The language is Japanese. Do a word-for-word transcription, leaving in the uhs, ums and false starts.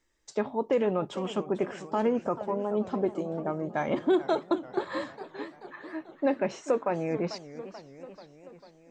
してホテルの朝食でふたり以下こんなに食べていいんだみたいななんか密かに嬉しい